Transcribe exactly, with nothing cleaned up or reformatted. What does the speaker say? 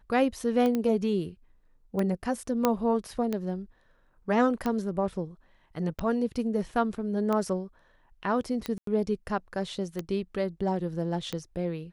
Grapes of Engaddi. When the customer holds one of them, round comes the bottle, and upon lifting the thumb from the nozzle, out into the ready cup gushes the deep red blood of the luscious berry.